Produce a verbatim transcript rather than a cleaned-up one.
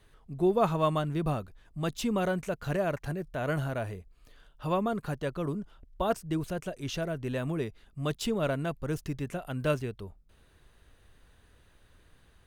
गोवा हवामान विभाग मच्छीमारांचा खऱ्या अर्थाने तारणहार आहे. हवामान खात्याकडून पाच दिवसाचा इशारा दिल्यामुळे मच्छीमारांना परिस्थितीचा अंदाज येतो.